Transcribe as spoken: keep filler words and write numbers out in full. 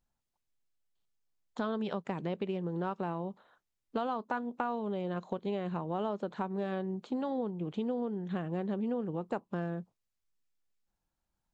ถ้าเรามีโอกาสได้ไปเรียนเมืองนอกแล้วแล้วเราตั้งเป้าในอนาคตยังไงคะว่าเราจะทำงานที่นู่นอยู่ที่นู่นหางานทำที่นู่นหรือว่ากลับมา